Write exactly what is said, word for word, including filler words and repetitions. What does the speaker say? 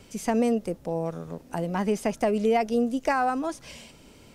Precisamente por, además de esa estabilidad que indicábamos,